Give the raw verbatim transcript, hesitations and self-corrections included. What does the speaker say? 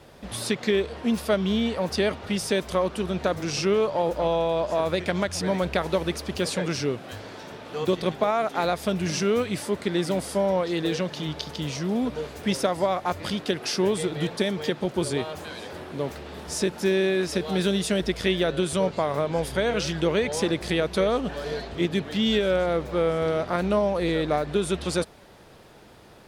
C'est qu'une famille entière puisse être autour d'une table de jeu avec un maximum un quart d'heure d'explication de jeu. D'autre part, à la fin du jeu, il faut que les enfants et les gens qui, qui, qui jouent puissent avoir appris quelque chose du thème qui est proposé. Donc, cette, cette maison d'édition a été créée il y a deux ans par mon frère Gilles Doré, qui est le créateur. Et depuis euh, un an et là, deux autres